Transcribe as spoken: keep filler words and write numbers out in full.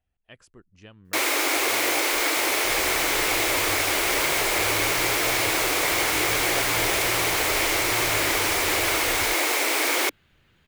Expert gem.